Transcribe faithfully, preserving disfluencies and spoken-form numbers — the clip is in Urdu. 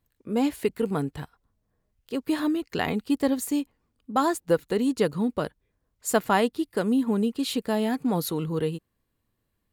میں فکر مند تھا کیونکہ ہمیں کلائنٹ کی طرف سے بعض دفتری جگہوں پر صفائی کی کمی ہونے کی شکایات موصول ہو رہی۔